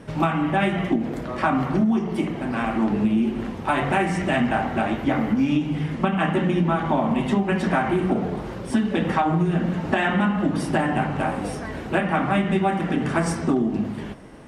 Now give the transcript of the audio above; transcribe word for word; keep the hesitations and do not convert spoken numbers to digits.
มันได้ถูกทำด้วยเจตนารมณ์นี้ภายใต้สแตนดาร์ดใดอย่างนี้มันอาจจะมีมาก่อนในช่วงรัชกาลที่หกซึ่งเป็นเขาเงื่อนแต่มันถูกสแตนดาร์ดไดและทำให้ไม่ว่าจะเป็นคัสตูม